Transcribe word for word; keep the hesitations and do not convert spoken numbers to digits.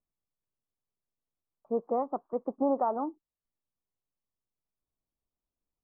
ठीक है, सबसे कितनी निकालूं?